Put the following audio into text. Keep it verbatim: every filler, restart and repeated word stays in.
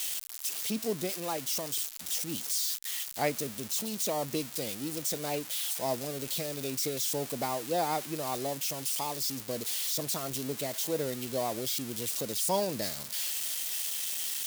people didn't like Trump's tweets. Right, the, the tweets are a big thing. Even tonight, uh, one of the candidates here spoke about, yeah, I, you know, I love Trump's policies, but sometimes you look at Twitter and you go, I wish he would just put his phone down.